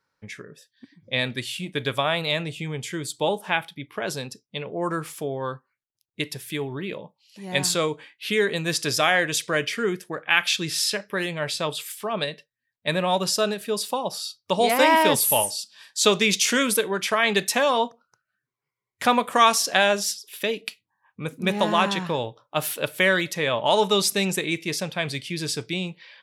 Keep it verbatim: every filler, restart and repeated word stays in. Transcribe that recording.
truth. And the the divine and the human truths both have to be present in order for it to feel real. Yeah. And so here in this desire to spread truth, we're actually separating ourselves from it. And then all of a sudden it feels false. The whole yes. thing feels false. So these truths that we're trying to tell come across as fake, myth- mythological, yeah. a, a fairy tale, all of those things that atheists sometimes accuse us of being.